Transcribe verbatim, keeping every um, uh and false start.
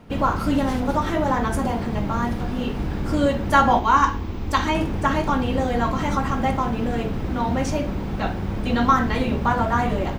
ดีกว่าคือยังไงมันก็ต้องให้เวลานักแสดงทำกันบ้านค่ะพี่คือจะบอกว่าจะให้จะให้ตอนนี้เลยเราก็ให้เขาทำได้ตอนนี้เลยน้องไม่ใช่แบบดินน้ำมันนะอยู่ๆปั้นเราได้เลยอะ